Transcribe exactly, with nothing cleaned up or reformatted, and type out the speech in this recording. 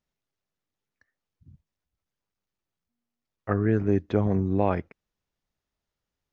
I really don't like